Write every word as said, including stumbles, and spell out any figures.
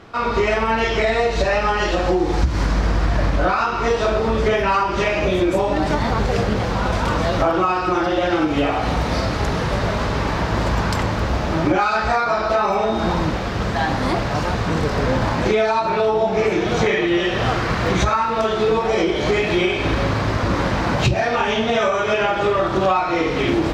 के माने के, से माने सपूत। राम के सपूत के नाम से इनको परमात्मा ने जन्म दिया। मैं आशा करता हूँ कि आप लोगों के हित के लिए, किसान मजदूरों के हित के लिए छह महीने हो गए रटू रटू आगे